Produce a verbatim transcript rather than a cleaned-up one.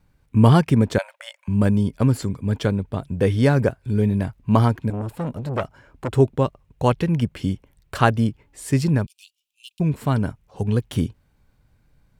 ꯃꯍꯥꯛꯀꯤ ꯃꯆꯥꯅꯨꯄꯤ ꯃꯅꯤ ꯑꯃꯁꯨꯡ ꯃꯆꯥꯅꯨꯄꯥ ꯗꯍꯌꯥꯒ ꯂꯣꯏꯅꯅ ꯃꯍꯥꯛꯅ ꯃꯐꯝ ꯑꯗꯨꯗ ꯄꯨꯊꯣꯛꯄ ꯀꯣꯇꯟꯒꯤ ꯐꯤ, ꯈꯥꯗꯤ ꯁꯤꯖꯤꯟꯅꯕꯗ ꯃꯄꯨꯡ ꯐꯥꯅ ꯍꯣꯡꯂꯛꯈꯤ꯫